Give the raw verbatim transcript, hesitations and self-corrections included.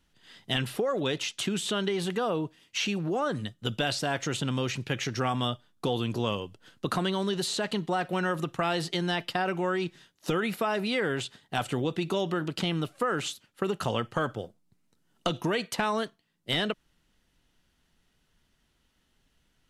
and for which, two Sundays ago, she won the Best Actress in a Motion Picture Drama Golden Globe, becoming only the second black winner of the prize in that category thirty-five years after Whoopi Goldberg became the first for The Color Purple. A great talent and a